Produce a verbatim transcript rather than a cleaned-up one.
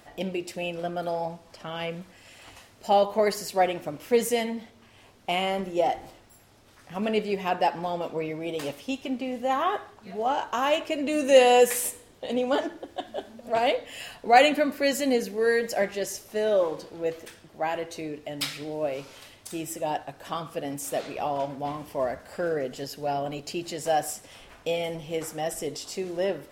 in between liminal time. Paul, of course, is writing from prison, and yet, how many of you had that moment where you're reading, if he can do that, yeah. what I can do this? Anyone? Right? Writing from prison, his words are just filled with gratitude and joy. He's got a confidence that we all long for, a courage as well, and he teaches us in his message to live